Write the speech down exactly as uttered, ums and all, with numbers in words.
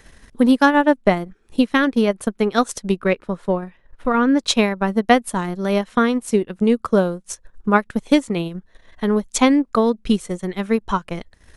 When he got out of bed, he found he had something else to be grateful for, for on the chair by the bedside lay a fine suit of new clothes, marked with his name, and with ten gold pieces in every pocket.